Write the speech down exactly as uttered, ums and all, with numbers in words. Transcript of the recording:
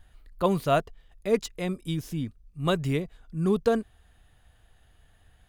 कंसात एचएमईसी मध्ये नूतन